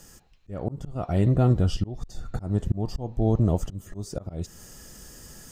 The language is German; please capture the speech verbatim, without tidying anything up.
Der untere Eingang der Schlucht kann mit Motorbooten auf dem Fluss erreicht werden.